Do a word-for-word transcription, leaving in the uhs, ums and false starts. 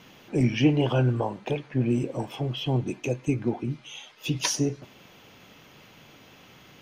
est généralement calculé en fonction des catégories fixées par